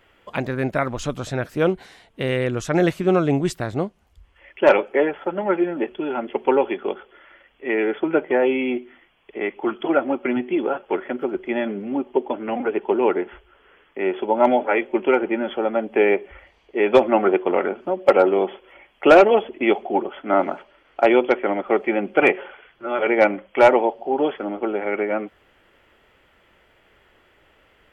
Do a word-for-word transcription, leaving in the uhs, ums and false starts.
Antes de entrar vosotros en acción, eh, los han elegido unos lingüistas, ¿no? Claro, esos nombres vienen de estudios antropológicos. Eh, resulta que hay eh, culturas muy primitivas, por ejemplo, que tienen muy pocos nombres de colores. Eh, supongamos, hay culturas que tienen solamente eh, dos nombres de colores, ¿no? Para los claros y oscuros, nada más. Hay otras que a lo mejor tienen tres, ¿no? Agregan claros, oscuros, y a lo mejor les agregan